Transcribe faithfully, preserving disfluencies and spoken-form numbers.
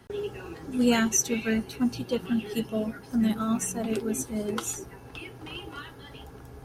We asked over twenty different people, and they all said it was his.